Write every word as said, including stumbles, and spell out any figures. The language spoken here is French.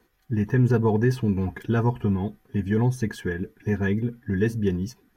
Les thèmes abordés sont donc l'avortement, les violences sexuelles, les règles, le lesbianisme.